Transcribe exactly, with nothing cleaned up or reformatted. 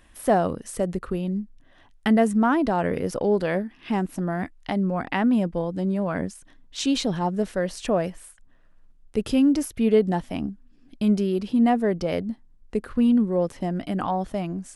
"So," said the queen, "and as my daughter is older, handsomer, and more amiable than yours, she shall have the first choice." The king disputed nothing. Indeed, he never did. The queen ruled him in all things.